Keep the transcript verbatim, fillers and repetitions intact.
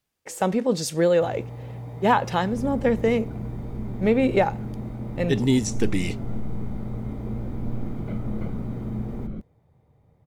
Some people just really like, yeah, time is not their thing. Maybe, yeah. And it needs to be.